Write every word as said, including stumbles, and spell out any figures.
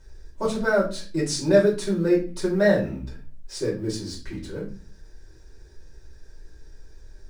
"What about it's never too late to mend?" said Missus Peter.